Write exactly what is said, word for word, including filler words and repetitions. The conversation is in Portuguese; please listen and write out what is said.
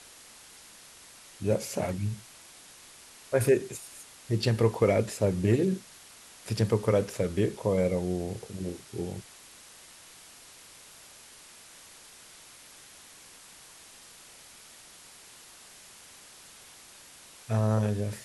Já sabe. Mas você, você tinha procurado saber? Você tinha procurado saber qual era o, o, o... Ah, já